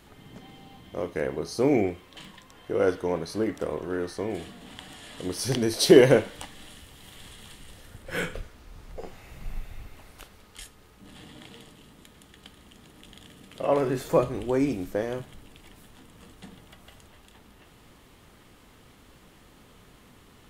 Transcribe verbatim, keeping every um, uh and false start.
Okay, but soon, your ass going to sleep though, real soon. I'm gonna sit in this chair. All of this fucking waiting, fam.